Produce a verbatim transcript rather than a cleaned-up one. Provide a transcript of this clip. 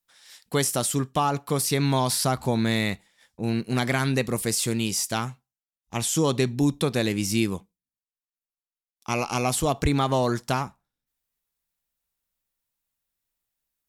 Questa sul palco si è mossa come un, una grande professionista al suo debutto televisivo. Alla, alla sua prima volta